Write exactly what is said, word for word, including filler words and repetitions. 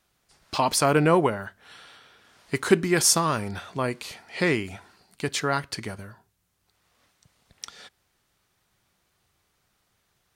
pops out of nowhere. It could be a sign like, hey, get your act together.